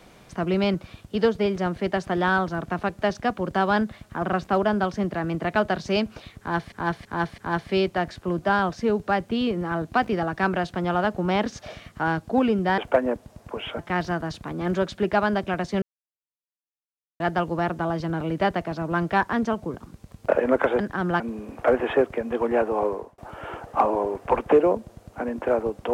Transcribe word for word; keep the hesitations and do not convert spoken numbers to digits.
establiment i dos d'ells han fet estallar els artefactes que portaven al restaurant del centre, mentre que el tercer ha, ha, ha, ha fet explotar el seu pati, el pati de la Cambra Espanyola de Comerç, eh, colindant Espanya, pues... a Casa d'Espanya. Ens ho explicava en declaracions del govern de la Generalitat a Casablanca, Àngel Colom. En la casa amb la... parece ser que han degollado al, al portero, han entrado dos